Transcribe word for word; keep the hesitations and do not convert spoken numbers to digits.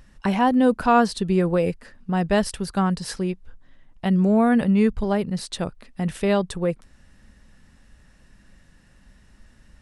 I had no cause to be awake, my best was gone to sleep, and morn a new politeness took, and failed to wake